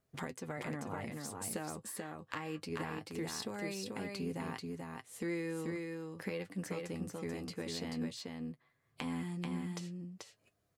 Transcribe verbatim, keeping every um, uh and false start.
parts of our, parts inner, of our lives. inner lives. So, so I do that I do through, that story, through story. I do that, I do that through, through creative consulting, creative consulting through intuition, through intuition and, and